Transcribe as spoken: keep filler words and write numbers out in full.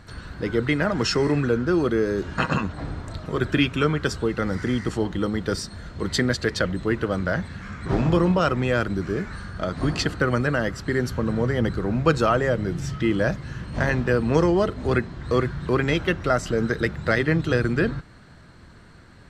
Like எப்படின்னா நம்ம ஷோரூம்லேருந்து ஒரு ஒரு த்ரீ கிலோமீட்டர்ஸ் போயிட்டு வந்தேன், த்ரீ டு ஃபோர் கிலோமீட்டர்ஸ் ஒரு சின்ன ஸ்ட்ரெச் அப்படி போயிட்டு வந்தேன். ரொம்ப ரொம்ப அருமையாக இருந்தது. குயிக் ஷிஃப்டர் வந்து நான் எக்ஸ்பீரியன்ஸ் பண்ணும்போது எனக்கு ரொம்ப ஜாலியாக இருந்தது சிட்டியில். அண்ட் மோரோவர் ஒரு ஒரு ஒரு நேக்கட் கிளாஸ்லேருந்து லைக் ட்ரைடண்ட்லேருந்து